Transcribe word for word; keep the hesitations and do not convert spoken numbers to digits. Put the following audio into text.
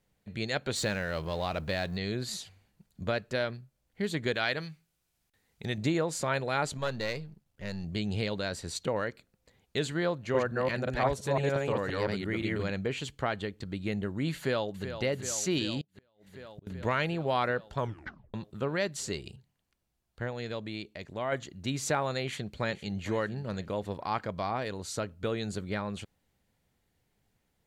be an epicenter of a lot of bad news. But um, here's a good item. In a deal signed last Monday and being hailed as historic, Israel, Jordan, and the Palestinian Authority have agreed to an ambitious project to begin to refill the Dead Sea with briny water pumped from the Red Sea. Apparently, there'll be a large desalination plant in Jordan on the Gulf of Aqaba. It'll suck billions of gallons.